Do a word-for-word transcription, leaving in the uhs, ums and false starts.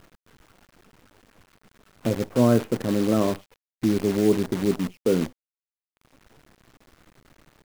As a prize for coming last, he was awarded the wooden spoon.